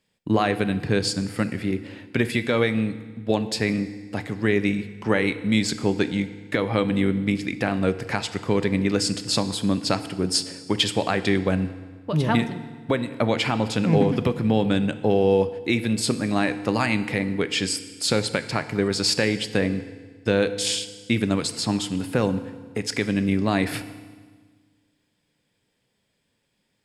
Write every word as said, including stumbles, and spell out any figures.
live and in person in front of you. But if you're going wanting like a really great musical that you go home and you immediately download the cast recording and you listen to the songs for months afterwards, which is what I do when watch yeah. Hamilton. You, when I watch Hamilton mm-hmm. or The Book of Mormon or even something like The Lion King, which is so spectacular as a stage thing that even though it's the songs from the film, it's given a new life.